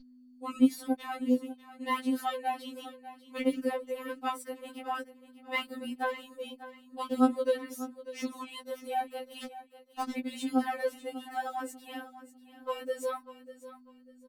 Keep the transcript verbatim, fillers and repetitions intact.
انیس سو اٹھانوے میں ناجی خان ناجی نے میڈیکل کا امتحان پاس کرنے کے بعد محکمہ تعلیم میں بطور مدرس شمولیت اختیار کر کے اپنی پیشہ ورانہ زندگی کا آغاز کیا۔ بعد ازاں